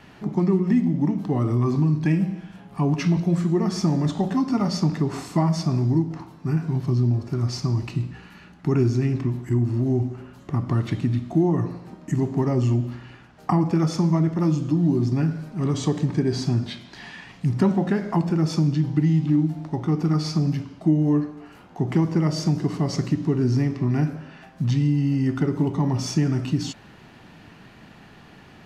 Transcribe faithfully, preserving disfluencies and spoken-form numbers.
Quando eu ligo o grupo, olha, elas mantêm a última configuração, mas qualquer alteração que eu faça no grupo, né? Vamos fazer uma alteração aqui. Por exemplo, eu vou para a parte aqui de cor e vou pôr azul. A alteração vale para as duas, né? Olha só que interessante. Então, qualquer alteração de brilho, qualquer alteração de cor, qualquer alteração que eu faça aqui, por exemplo, né? De, eu quero colocar uma cena aqui.